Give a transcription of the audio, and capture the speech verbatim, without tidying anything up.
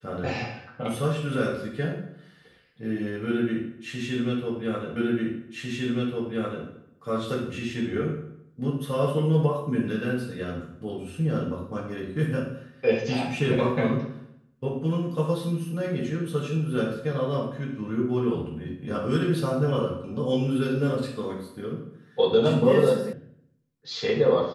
Yani saç düzeltirken e, böyle bir şişirme top yani böyle bir şişirme top yani karşı takım şişiriyor. Bu sağa soluna bakmıyor nedense yani futbolcusun yani bakman gerekiyor ya. Evet. Hiçbir şeye bakmadım. Top bunun kafasının üstünden geçiyor. Saçını düzeltirken adam küt vuruyor gol oldu. Bir, ya öyle bir sahne var aklımda. Onun üzerinden açıklamak istiyorum. O dönem bu arada şey de var.